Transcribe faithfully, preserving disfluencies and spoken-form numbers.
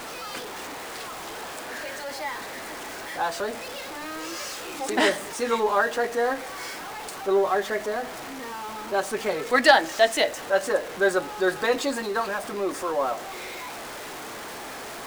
可以坐下。Ashley? Mm. See the see the little arch right there? The little arch right there? No. That's the cave. We're done. That's it. That's it. There's a there's benches and you don't have to move for a while.